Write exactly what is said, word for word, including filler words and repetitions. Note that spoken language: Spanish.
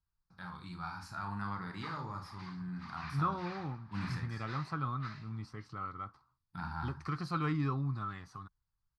¿Y vas a una barbería o vas a un, a un salón? No, unisex. En general a un salón unisex, la verdad. Ajá. Creo que solo he ido una vez a una